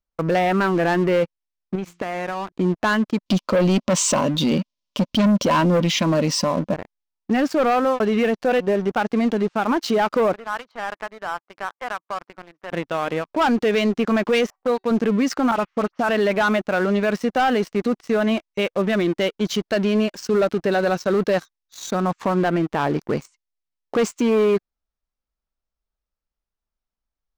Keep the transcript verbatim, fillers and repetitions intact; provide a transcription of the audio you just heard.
problema, un grande mistero in tanti piccoli passaggi che pian piano riusciamo a risolvere. Nel suo ruolo di direttore del Dipartimento di Farmacia coordina ricerca, didattica e rapporti con il territorio. Quanto eventi come questo contribuiscono a rafforzare il legame tra l'università, le istituzioni e ovviamente i cittadini sulla tutela della salute? Sono fondamentali questi. Questi